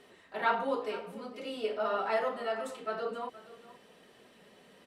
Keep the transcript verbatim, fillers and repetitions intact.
работы внутри аэробной нагрузки подобного